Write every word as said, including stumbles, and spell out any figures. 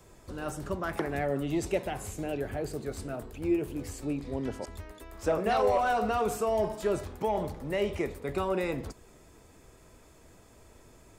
Nelson, come back in an hour and you just get that smell. Your house will just smell beautifully sweet, wonderful. So no oil, no salt, just boom, naked. They're going in.